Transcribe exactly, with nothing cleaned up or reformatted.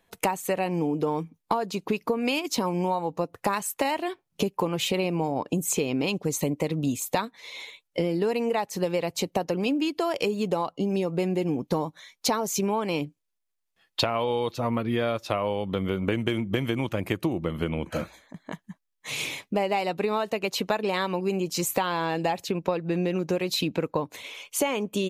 Podcaster a nudo. Oggi qui con me c'è un nuovo podcaster che conosceremo insieme in questa intervista. Eh, lo ringrazio di aver accettato il mio invito e gli do il mio benvenuto. Ciao Simone. Ciao, ciao Maria, ciao, ben, ben, ben, benvenuta anche tu, benvenuta. Beh dai, la prima volta che ci parliamo, quindi ci sta a darci un po' il benvenuto reciproco. Senti,